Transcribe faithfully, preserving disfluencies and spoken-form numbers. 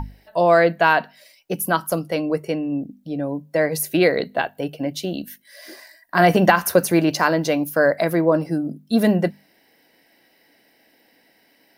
or that it's not something within, you know, their sphere that they can achieve. And I think that's what's really challenging for everyone who, even the